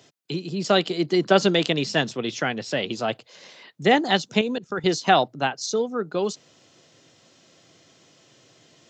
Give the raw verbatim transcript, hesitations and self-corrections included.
He, he's like, it, it doesn't make any sense what he's trying to say. He's like, then as payment for his help, that silver ghost